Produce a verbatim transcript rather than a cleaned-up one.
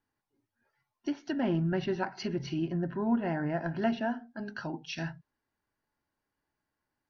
This domain measures activity in the broad area of leisure and culture.